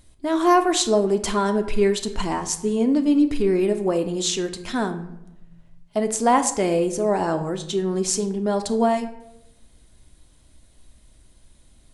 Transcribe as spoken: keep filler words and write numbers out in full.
Now, however slowly time appears to pass, the end of any period of waiting is sure to come, and its last days or hours generally seem to melt away.